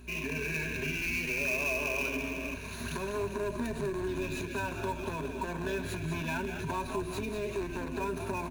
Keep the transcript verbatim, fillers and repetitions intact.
Domnul profesor universitar doctor Cornel Sigmilian va susține importanța